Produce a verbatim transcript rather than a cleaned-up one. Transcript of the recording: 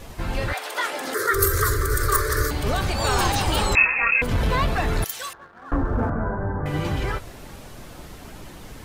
Rocket barrage here. Sniper!